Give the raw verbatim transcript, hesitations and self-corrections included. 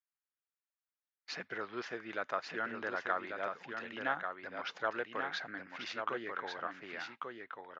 Se produce dilatación Se produce de la cavidad uterina, de la cavidad demostrable uterina, por examen físico y ecografía.